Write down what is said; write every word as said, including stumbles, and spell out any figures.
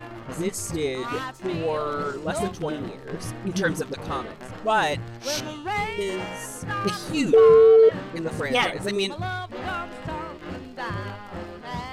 existed for less than twenty years in terms of the comics, but she is huge in the franchise. Yes. I mean,